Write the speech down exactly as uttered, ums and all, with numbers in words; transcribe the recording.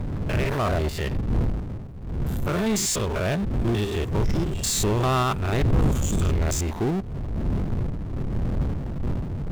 realization. Prvé budete počuť slová najprv v jazyku,